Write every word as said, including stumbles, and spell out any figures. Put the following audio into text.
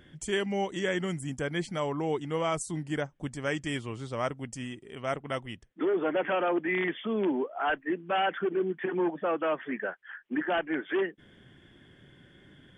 mitemo iya inonzi international law inovasungira kuti vaite izvozvo zvavari kuti vari kuda kuita? Ndo zvandataura kuti isu hatibatwe nemitemo yekusouth Africa. Ndikati zve